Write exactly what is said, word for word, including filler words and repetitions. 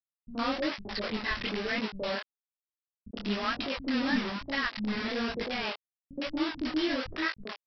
Well, this is what you have to be ready for. If you want to get some money fast in the middle of the day, it needs to be with practice.